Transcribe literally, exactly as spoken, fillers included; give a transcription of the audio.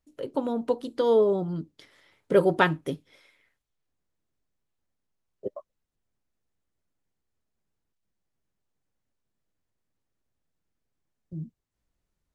eh, como un poquito mm, preocupante.